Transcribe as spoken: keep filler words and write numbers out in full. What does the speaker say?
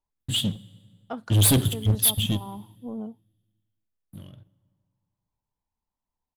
Sushi. À Je sais que tu cause aimes le bien sushi. Japon, ouais. Ouais.